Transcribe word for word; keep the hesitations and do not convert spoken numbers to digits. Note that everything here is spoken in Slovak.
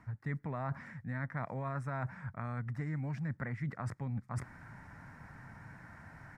teplá, nejaká oáza, kde je možné prežiť aspoň, aspoň